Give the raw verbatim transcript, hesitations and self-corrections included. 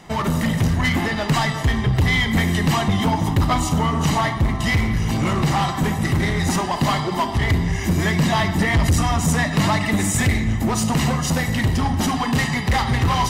Want to be free than a life in the pen, making money off of cuss words right again. Learn how to think ahead, so I fight with my pen. Late night down, sunset like in the city. What's the worst they can do to a nigga? Got me lost